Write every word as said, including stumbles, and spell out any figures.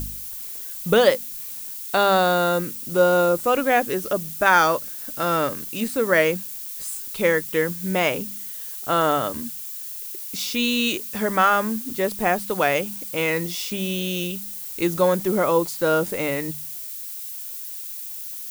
But um, the photograph is about um, Issa Rae's character, May. Um, she, her mom just passed away, and she is going through her old stuff, and